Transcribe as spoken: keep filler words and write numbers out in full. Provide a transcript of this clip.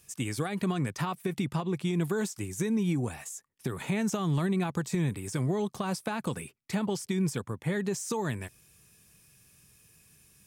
is ranked among the top fifty public universities in the U S Through hands-on learning opportunities and world-class faculty, Temple students are prepared to soar in their